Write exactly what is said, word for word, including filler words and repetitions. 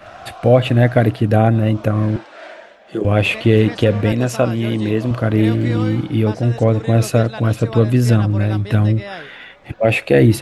esporte, né, cara, que dá, né? Então, eu acho que é, que é bem nessa linha aí mesmo, cara, e, e eu concordo com essa, com essa tua visão, né? Então, eu acho que é isso.